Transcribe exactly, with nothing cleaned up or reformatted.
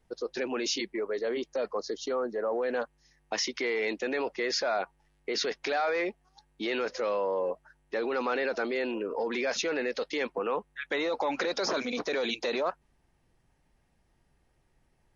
nuestros tres municipios, Bellavista, Concepción, Yerbabuena, así que entendemos que esa eso es clave y es nuestro, de alguna manera también obligación en estos tiempos, ¿no? ¿El pedido concreto es al Ministerio del Interior?